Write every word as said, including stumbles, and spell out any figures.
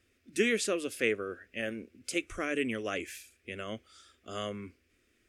do yourselves a favor and take pride in your life, you know? Um,